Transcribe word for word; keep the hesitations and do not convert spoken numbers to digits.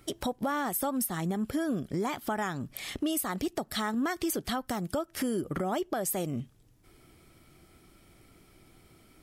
พบว่าส้มสายน้ำผึ้งและฝรั่งมีสารพิษตกค้างมากที่สุดเท่ากันก็คือ ร้อยเปอร์เซ็นต์